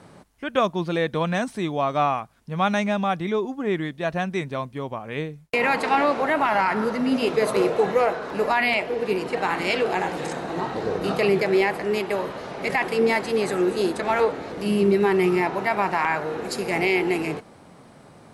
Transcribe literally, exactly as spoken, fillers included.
လွှတ်တော်ကိုယ်စားလှယ်ဒေါ်နန်းစေဝါကမြန်မာနိုင်ငံမှာဒီလိုဥပဒေတွေပြဋ္ဌာန်းတင်ကြောင်းပြောပါတယ်။ဒါတော့ကျွန်တော်တို့ဗုဒ္ဓဘာသာအမျိုးသမီးတွေအတွက်ဆိုရင်ပို့ပြီးတော့လိုအပ်တဲ့ဥပဒေတွေဖြစ်ပါတယ်လို့အဲ့ဒါလေးပေါ့နော်။ဒီတလင်တမယာစနစ်တော့အတတိများကြီးနေဆိုလို့ရှိရင်ကျွန်တော်တို့ဒီမြန်မာနိုင်ငံဗုဒ္ဓဘာသာကိုအခြေခံတဲ့နိုင်ငံ